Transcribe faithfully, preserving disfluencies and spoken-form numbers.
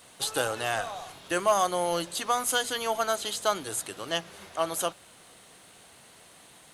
したよね。でまああの一番最初にお話ししたんですけどね、あのさ